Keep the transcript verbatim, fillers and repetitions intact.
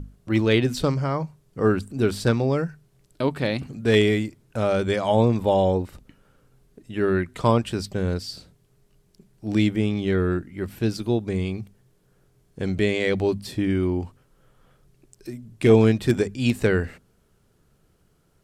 related somehow, or they're similar. Okay. They uh, they all involve your consciousness leaving your your physical being and being able to go into the ether.